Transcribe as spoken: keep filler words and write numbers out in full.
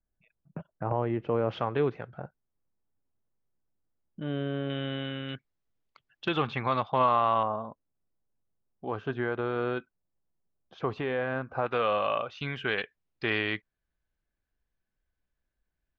然后一周要上六天班。嗯，这种情况的话，我是觉得，首先他的薪水得